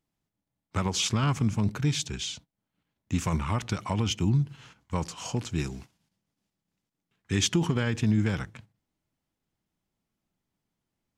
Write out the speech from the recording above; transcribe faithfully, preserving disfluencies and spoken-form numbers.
maar als slaven van Christus, die van harte alles doen wat God wil. Wees toegewijd in uw werk.